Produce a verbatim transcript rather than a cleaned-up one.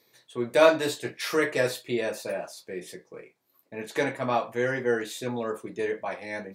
So we've done this to trick S P S S, basically. And it's going to come out very, very similar if we did it by hand.